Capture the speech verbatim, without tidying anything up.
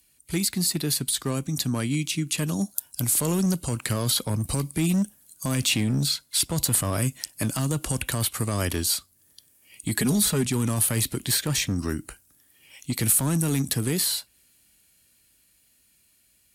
Please consider subscribing to my YouTube channel and following the podcast on Podbean, iTunes, Spotify, and other podcast providers. You can also join our Facebook discussion group. You can find the link to this